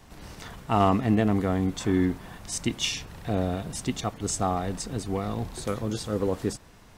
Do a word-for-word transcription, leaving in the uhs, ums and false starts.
Um, and then I'm going to stitch, uh, stitch up the sides as well. So I'll just overlock this.